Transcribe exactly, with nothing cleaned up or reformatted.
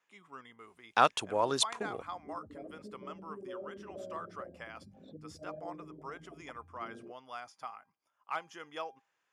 Rooney movie out to Wally's we'll find pool. Out how Mark convinced a member of the original Star Trek cast to step onto the bridge of the Enterprise one last time. I'm Jim Yelton.